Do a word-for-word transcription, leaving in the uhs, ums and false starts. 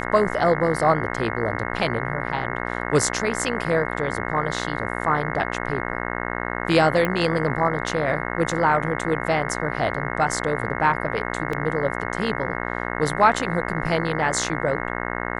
both elbows on the table and a pen in her hand, was tracing characters upon a sheet of fine Dutch paper, the other kneeling upon a chair, which allowed her to advance her head and bust over the back of it to the middle of the table, was watching her companion as she wrote,